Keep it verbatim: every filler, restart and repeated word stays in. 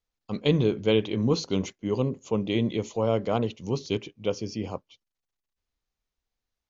Am Ende werdet ihr Muskeln spüren, von denen ihr vorher gar nicht wusstet, dass ihr sie habt.